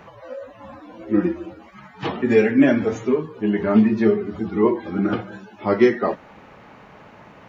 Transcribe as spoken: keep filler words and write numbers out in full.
ನೋಡಿ, ಇದು ಎರಡನೇ ಅಂತಸ್ತು. ಇಲ್ಲಿ ಗಾಂಧೀಜಿ ಅವರು ಇರ್ತಿದ್ರು, ಅದನ್ನ ಹಾಗೆ ಕಾಪ್